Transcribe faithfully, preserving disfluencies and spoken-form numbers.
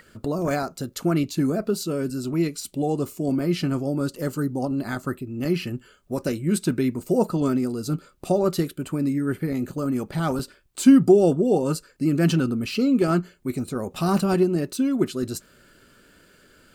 blow out to twenty-two episodes as we explore the formation of almost every modern African nation, what they used to be before colonialism, politics between the European colonial powers, two Boer wars, the invention of the machine gun. We can throw apartheid in there too, which leads us